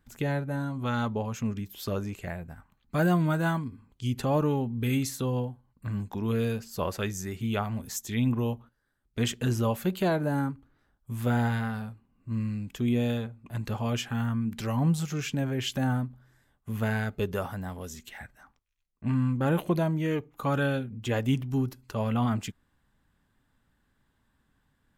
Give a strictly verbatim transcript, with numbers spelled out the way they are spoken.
کردم و باهاشون ریتم سازی کردم. بعدم اومدم گیتار و بیس و گروه سازهای ذهی یا همون استرینگ رو بهش اضافه کردم و توی انتهاش هم درامز روش نوشتم و به داها نوازی کردم. برای خودم یه کار جدید بود، تا حالا همچین